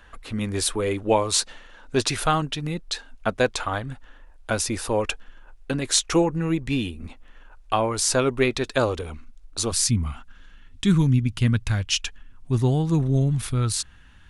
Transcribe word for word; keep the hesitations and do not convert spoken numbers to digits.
came in this way was that he found in it, at that time, as he thought, an extraordinary being, our celebrated elder, Zosima, to whom he became attached with all the warm first